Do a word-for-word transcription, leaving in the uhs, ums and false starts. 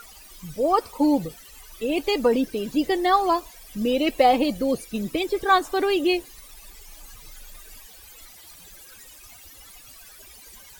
बहुत खूब, एह् ते बड़ी तेजी कन्नै होआ। मेरे पैहे दो सकिंटें च ट्रांसफर होई गे।